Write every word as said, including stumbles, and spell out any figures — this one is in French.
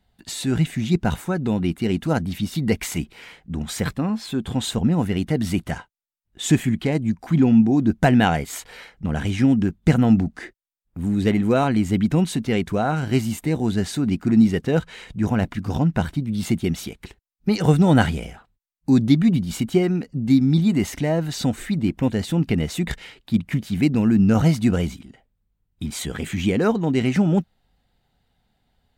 se réfugiaient parfois dans des territoires difficiles d'accès, dont certains se transformaient en véritables États. Ce fut le cas du Quilombo de Palmares, dans la région de Pernambouc. Vous allez le voir, les habitants de ce territoire résistèrent aux assauts des colonisateurs durant la plus grande partie du dix-septième siècle. Mais revenons en arrière. Au début du dix-septième, des milliers d'esclaves s'enfuient des plantations de canne à sucre qu'ils cultivaient dans le nord-est du Brésil. Ils se réfugient alors dans des régions montagneuses.